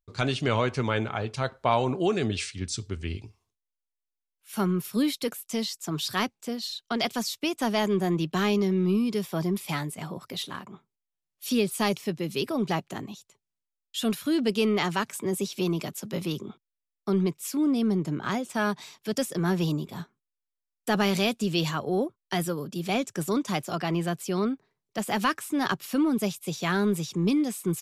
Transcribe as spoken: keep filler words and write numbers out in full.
kann ich mir heute meinen Alltag bauen, ohne mich viel zu bewegen. Vom Frühstückstisch zum Schreibtisch und etwas später werden dann die Beine müde vor dem Fernseher hochgeschlagen. Viel Zeit für Bewegung bleibt da nicht. Schon früh beginnen Erwachsene, sich weniger zu bewegen. Und mit zunehmendem Alter wird es immer weniger. Dabei rät die W H O, also die Weltgesundheitsorganisation, dass Erwachsene ab fünfundsechzig Jahren sich mindestens